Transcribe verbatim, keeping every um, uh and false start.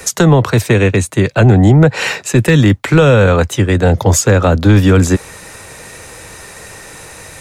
Modestement préféré rester anonyme, c'était les pleurs tirés d'un concert à deux viols et